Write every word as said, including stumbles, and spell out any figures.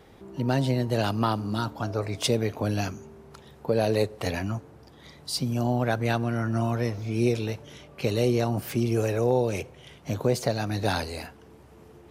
L'immagine della mamma quando riceve quella, quella lettera, no? Signora, abbiamo l'onore di dirle che lei ha un figlio eroe e questa è la medaglia.